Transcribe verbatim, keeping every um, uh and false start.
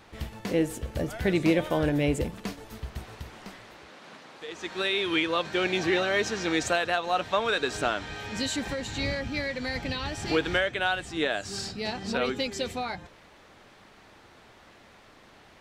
is, is pretty beautiful and amazing. Basically, we love doing these relay races, and we decided to have a lot of fun with it this time. Is this your first year here at American Odyssey? With American Odyssey, yes. Yeah? So what do you think so far?